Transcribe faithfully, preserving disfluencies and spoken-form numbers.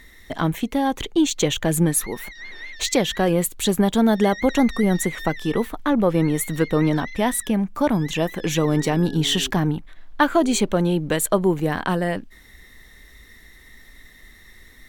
amfiteatr i ścieżka zmysłów. Ścieżka jest przeznaczona dla początkujących fakirów, albowiem jest wypełniona piaskiem, korą drzew, żołędziami i szyszkami. A chodzi się po niej bez obuwia, ale